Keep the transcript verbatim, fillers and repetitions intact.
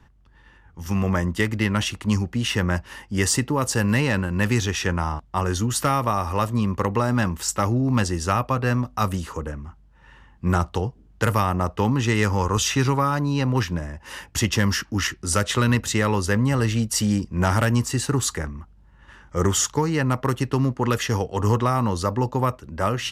V momentě, kdy naši knihu píšeme, je situace nejen nevyřešená, ale zůstává hlavním problémem vztahů mezi Západem a Východem. NATO trvá na tom, že jeho rozšiřování je možné, přičemž už za členy přijalo země ležící na hranici s Ruskem. Rusko je naproti tomu podle všeho odhodláno zablokovat další